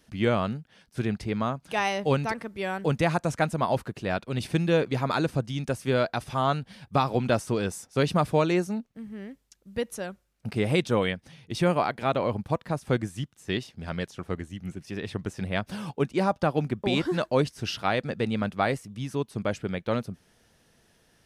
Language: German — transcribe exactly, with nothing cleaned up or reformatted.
Björn zu dem Thema. Geil, und, danke Björn. Und der hat das Ganze mal aufgeklärt. Und ich finde, wir haben alle verdient, dass wir erfahren, warum das so ist. Soll ich mal vorlesen? Mhm. Bitte. Okay, hey Joey, ich höre gerade euren Podcast Folge siebzig, wir haben jetzt schon Folge siebenundsiebzig, ist echt schon ein bisschen her, und ihr habt darum gebeten, oh. euch zu schreiben, wenn jemand weiß, wieso zum Beispiel McDonald's und